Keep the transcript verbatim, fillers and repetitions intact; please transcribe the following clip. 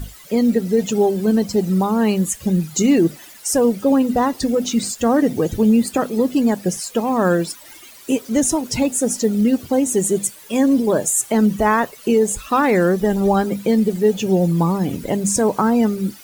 individual limited minds can do. So going back to what you started with, when you start looking at the stars, it, this all takes us to new places. It's endless, and that is higher than one individual mind. And so I am